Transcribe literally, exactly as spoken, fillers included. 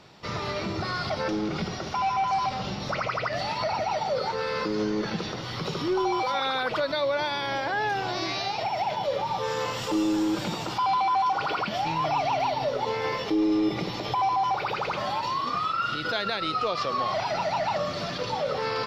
啊，转到我啦！你在那里做什么？